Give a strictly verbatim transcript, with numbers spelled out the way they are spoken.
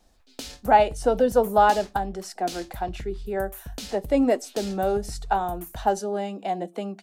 right? So there's a lot of undiscovered country here. The thing that's the most um, puzzling and the thing